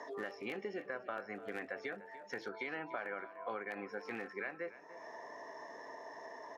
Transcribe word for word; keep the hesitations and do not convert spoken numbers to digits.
Las siguientes etapas de implementación se sugieren para or- organizaciones grandes